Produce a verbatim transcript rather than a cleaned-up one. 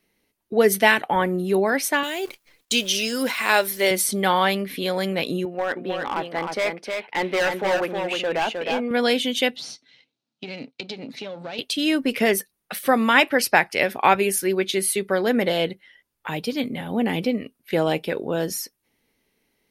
Was that on your side? Did you have this gnawing feeling that you weren't being, weren't authentic, being authentic, and therefore, and therefore when you when showed you up showed in up, relationships, you didn't, it didn't feel right to you? Because from my perspective, obviously, which is super limited, I didn't know, and I didn't feel like it was